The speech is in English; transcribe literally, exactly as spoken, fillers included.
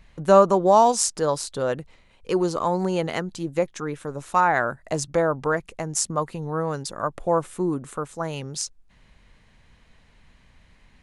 Though the walls still stood, it was only an empty victory for the fire, as bare brick and smoking ruins are poor food for flames.